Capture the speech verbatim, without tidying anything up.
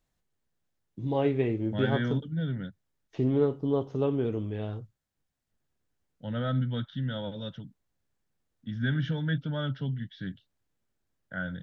My Way mi? Bir My Way hatır olabilir mi? filmin adını hatırlamıyorum ya. Ona ben bir bakayım ya. Vallahi çok izlemiş olma ihtimalim çok yüksek. Yani